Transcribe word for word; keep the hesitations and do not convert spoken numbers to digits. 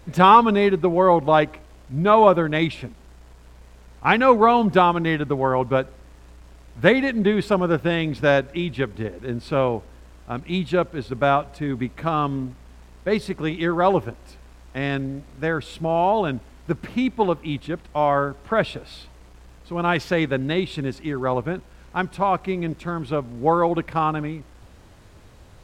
dominated the world like no other nation. I know Rome dominated the world, but they didn't do some of the things that Egypt did. And so um, Egypt is about to become basically irrelevant. And they're small, and the people of Egypt are precious. So when I say the nation is irrelevant, I'm talking in terms of world economy,